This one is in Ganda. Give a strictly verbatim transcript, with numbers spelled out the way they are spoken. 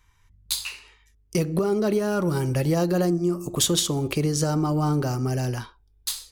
Eggwanga lya Rwanda lyagala nnyo okusosonkereza amawanga amalala.